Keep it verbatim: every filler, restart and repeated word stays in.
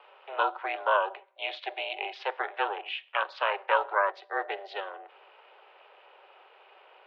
Mokri Lug used to be a separate village outside Belgrade's urban zone.